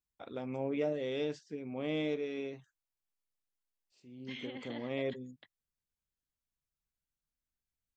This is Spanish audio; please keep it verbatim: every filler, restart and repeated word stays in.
la novia de este muere, sí, creo que muere.